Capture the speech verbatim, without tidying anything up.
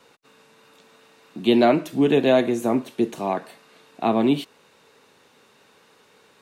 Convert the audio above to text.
Genannt wurde der Gesamtbetrag, aber nicht